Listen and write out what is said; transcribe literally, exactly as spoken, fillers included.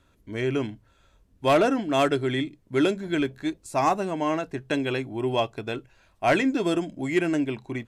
மேலும் வளரும் நாடுகளில் விலங்குகளுக்கு சாதகமான திட்டங்களை உருவாக்குதல், அழிந்து வரும் உயிரினங்கள் குறித்து